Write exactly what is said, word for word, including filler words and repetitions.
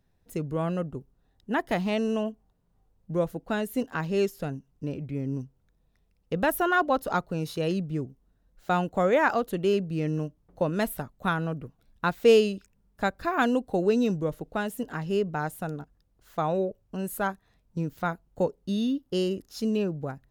te borɔ no do na ka hen no borɔfo kwansin aheson na aduonu. Ebɛsan abɔto akwanhyia yi bio. Fa nkɔre a ɔto da ebien no kɔ mesa kwan no do. Afei ka kaa no kɔ w'enyim borɔfo kwansin ahebaasa na fa wo nsa nimfa kɔ E A Chinebua